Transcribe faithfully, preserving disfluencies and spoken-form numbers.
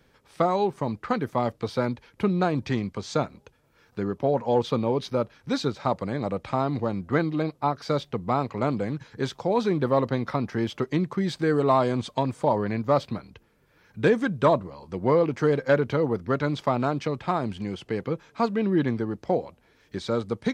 fell from twenty-five percent to nineteen percent. The report also notes that this is happening at a time when dwindling access to bank lending is causing developing countries to increase their reliance on foreign investment. David Dodwell, the World Trade editor with Britain's Financial Times newspaper, has been reading the report. He says the picture